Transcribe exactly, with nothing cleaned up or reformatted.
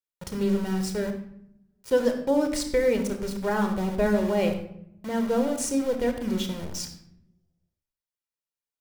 to me the master, so that full experience of this ground I bear away. Now go and see what their condition is.